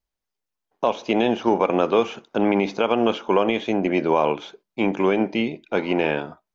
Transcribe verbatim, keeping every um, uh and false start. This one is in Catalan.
Els tinents governadors administraven les colònies individuals, incloent-hi a Guinea.